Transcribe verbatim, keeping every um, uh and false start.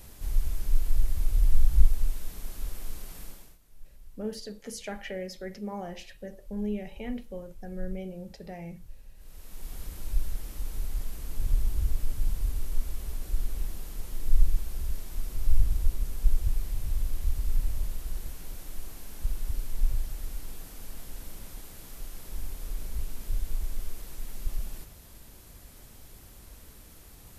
Most of the structures were demolished, with only a handful of them remaining today.